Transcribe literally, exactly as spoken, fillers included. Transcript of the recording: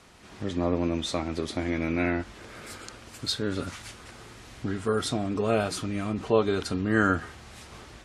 There's another one of them signs that was hanging in there. This here's a reverse on glass. When you unplug it, it's a mirror.